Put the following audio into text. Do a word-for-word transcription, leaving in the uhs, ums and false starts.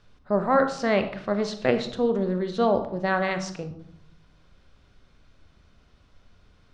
Her heart sank, for his face told her the result without asking.